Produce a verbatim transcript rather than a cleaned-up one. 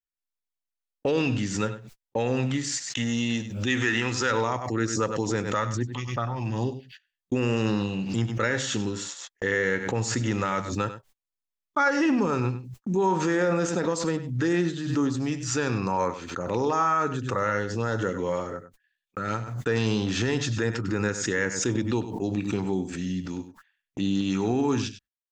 O N Gs, né? O N Gs que deveriam zelar por esses aposentados e passaram a mão com empréstimos é, consignados, né? Aí, mano, o governo, esse negócio vem desde dois mil e dezenove, cara, lá de trás, não é de agora, né? Tem gente dentro do I N S S, servidor público envolvido, e hoje